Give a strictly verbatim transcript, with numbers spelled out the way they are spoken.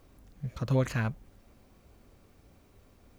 ขอโทษครับ